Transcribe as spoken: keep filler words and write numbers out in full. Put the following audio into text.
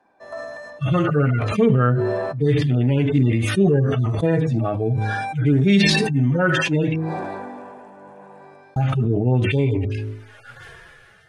However, in October, based on the nineteen eighty-four Tom Clancy novel, was released in March after the world changed.